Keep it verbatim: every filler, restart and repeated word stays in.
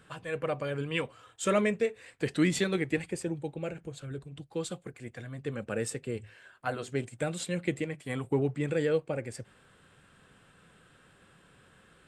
vas a tener para pagar el mío. Solamente te estoy diciendo que tienes que ser un poco más responsable con tus cosas porque literalmente me parece que a los veintitantos años que tienes, tienes los huevos bien rayados para que se